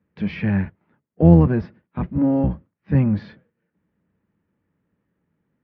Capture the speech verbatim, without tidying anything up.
to share. All of us have more things.